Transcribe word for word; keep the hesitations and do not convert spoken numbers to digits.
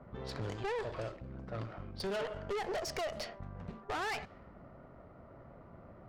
Just gonna yeah. pop out. Done. See that? Yeah, looks good. Right.